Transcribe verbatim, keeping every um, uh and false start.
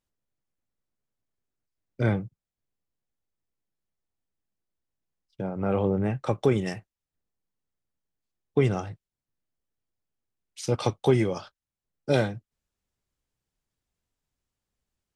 うん。いや、なるほどね。かっこいいね。かっこいいな。それかっこいいわ。うん。